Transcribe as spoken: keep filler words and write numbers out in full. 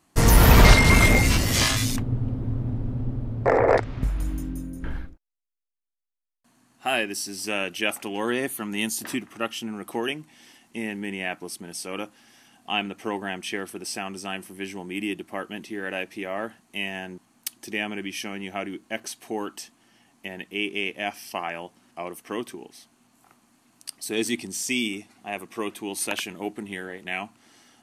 Hi, this is uh, Jeff Delorier from the Institute of Production and Recording in Minneapolis, Minnesota. I'm the program chair for the Sound Design for Visual Media department here at I P R, and today I'm going to be showing you how to export an A A F file out of Pro Tools. So as you can see, I have a Pro Tools session open here right now.